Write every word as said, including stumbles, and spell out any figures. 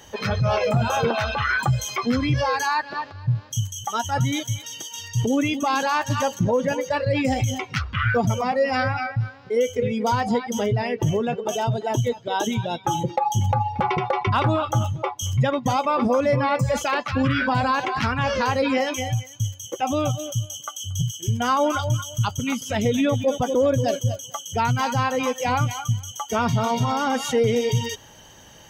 पूरी बारात माता जी पूरी बारात जब भोजन कर रही है तो हमारे यहाँ एक रिवाज है कि महिलाएं ढोलक बजा बजा के गारी गाती हैं। अब जब बाबा भोलेनाथ के साथ पूरी बारात खाना खा रही है तब नाउन अपनी सहेलियों को बटोर कर गाना गा रही है। क्या कहवा से